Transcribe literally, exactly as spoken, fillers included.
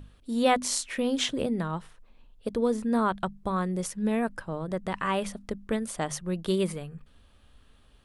Yet, strangely enough, it was not upon this miracle that the eyes of the princess were gazing.